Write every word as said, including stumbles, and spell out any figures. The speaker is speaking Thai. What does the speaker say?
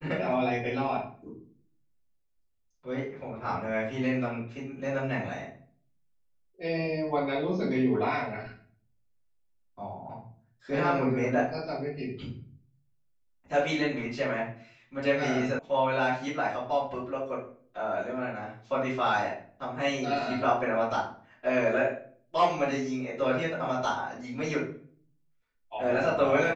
เอาอะไรไปรอดเฮ้ยผมถามได้ไหมพี่เล่นตำพี่เล่นตำแหน่งอะไรอะเออวันนั้นรู้สึกจะอยู่ล่างนะอ๋อคืเอออถ้าหมุนมิดอะถ้าจำไม่ผิดถ้าพี่เล่นมิดใช่ไหมมันจะมีอ่าพอเวลาคลิปไหลเข้าป้อมปุ๊บแล้วกดเอ่อเรียกว่าอะไรนะ Fortify อะทำให้อ่คลิปเราาเป็นอมตะเออแล้วป้อมมันจะยิงไอตัวที่อมตะยิงไม่หยุดอ๋อเออแล้วศัตรูก็